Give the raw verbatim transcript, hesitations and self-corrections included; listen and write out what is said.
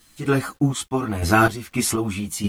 těchto úsporné zářivky sloužící